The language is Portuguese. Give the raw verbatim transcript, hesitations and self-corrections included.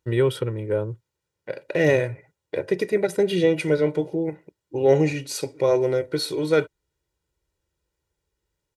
mil, se eu não me engano. É, é até que tem bastante gente, mas é um pouco longe de São Paulo, né, pesso os